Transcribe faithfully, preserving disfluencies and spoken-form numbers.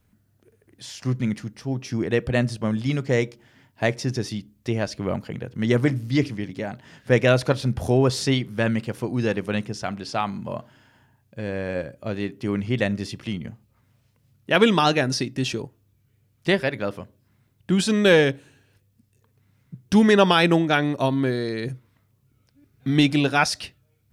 slutningen af tyve toogtyve, eller på den tidspunkt. Lige nu kan jeg ikke, har jeg ikke tid til at sige, det her skal være omkring det. Men jeg vil virkelig, virkelig gerne. For jeg gad også godt sådan prøve at se, hvad man kan få ud af det, hvordan man kan samle det sammen. Og, øh, og det, det er jo en helt anden disciplin, jo. Jeg vil meget gerne se det show. Det er jeg rigtig glad for. Du er sådan... Øh, du minder mig nogle gange om øh, Mikkel Rask